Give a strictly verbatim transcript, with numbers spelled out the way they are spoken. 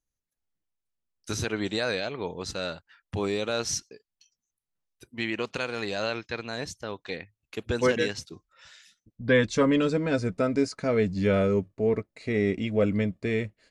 ¿Te serviría de algo? O sea, ¿pudieras eh, vivir otra realidad alterna a esta o qué? ¿Qué pensarías Pues, tú? de hecho, a mí no se me hace tan descabellado porque igualmente